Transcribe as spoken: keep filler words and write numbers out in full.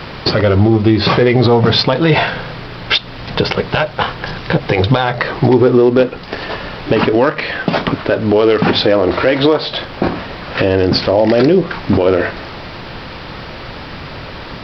So I got to move these fittings over slightly, just like that. Cut things back, move it a little bit, make it work. Put that boiler for sale on Craigslist and install my new boiler.